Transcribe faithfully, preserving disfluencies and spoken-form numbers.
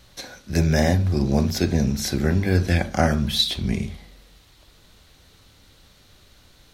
The men will once again surrender their arms to me.